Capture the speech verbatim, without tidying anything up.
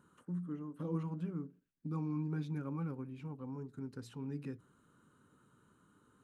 Je trouve que genre, enfin, aujourd'hui, euh, dans mon imaginaire à moi, la religion a vraiment une connotation négative.